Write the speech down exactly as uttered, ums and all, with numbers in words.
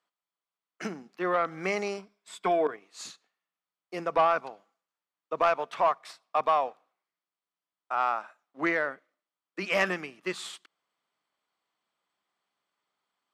There are many stories in the Bible. The Bible talks about uh, where the enemy, this